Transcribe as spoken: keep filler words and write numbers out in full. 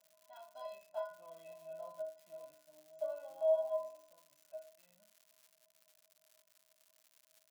Then after it start growing, you know the tail is so, so long and so disgusting.